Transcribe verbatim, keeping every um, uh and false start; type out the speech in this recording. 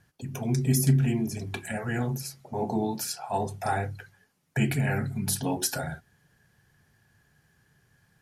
Die Punktdisziplinen sind Aerials, Moguls, Halfpipe, Big Air und Slopestyle.